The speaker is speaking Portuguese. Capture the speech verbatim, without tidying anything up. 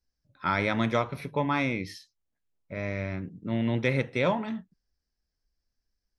Aí a mandioca ficou mais, é, não, não derreteu, né?